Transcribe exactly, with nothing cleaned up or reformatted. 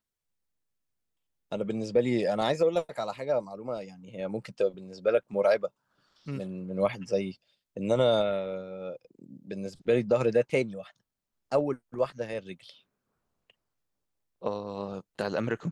انا بالنسبه لي انا عايز اقول لك على حاجه، معلومه يعني هي ممكن تبقى بالنسبه لك مرعبه مم. من من واحد زي ان انا بالنسبه لي الظهر ده تاني واحده. اول واحده هي الرجل. اه، بتاع الامريكان